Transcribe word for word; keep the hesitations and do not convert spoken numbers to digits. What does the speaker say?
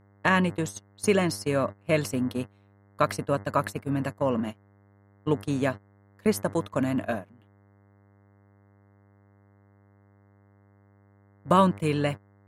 Äänitys Silensio Helsinki kaksituhattakaksikymmentäkolme. Lukija Krista Putkonen-Örn. Bountylle